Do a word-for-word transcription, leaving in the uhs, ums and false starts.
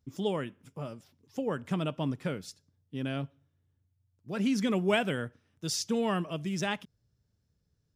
Floyd, uh, Ford coming up on the coast, you know? What he's going to weather the storm of these accusations.